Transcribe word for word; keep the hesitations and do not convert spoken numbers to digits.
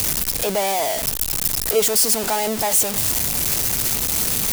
et ben les choses se sont quand même passées.